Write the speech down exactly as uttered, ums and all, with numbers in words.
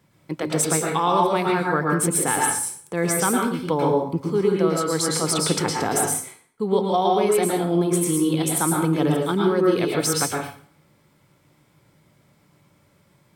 and that despite all of my hard work and success, there are some people, including those who are supposed to protect us, who will always and only see me as something that is unworthy of respect.